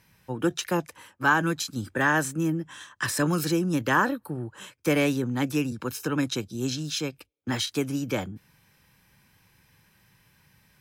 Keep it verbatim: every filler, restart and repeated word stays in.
dočkat vánočních prázdnin a samozřejmě dárků, které jim nadělí pod stromeček Ježíšek na Štědrý den.